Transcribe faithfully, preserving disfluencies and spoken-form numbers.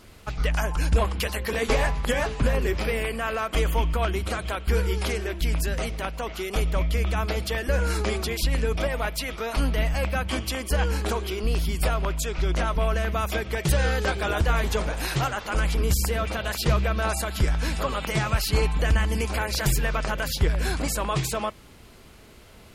乗っけてくれ Yeah yeah レリピー並び誇り高く生きる気づいた時に時が満ちる道しるべは自分で描く地図時に膝をつくが俺は不屈だから大丈夫新たな日に姿勢を正し拝む朝日この手合わし一体何に感謝すれば正しい味噌もクソも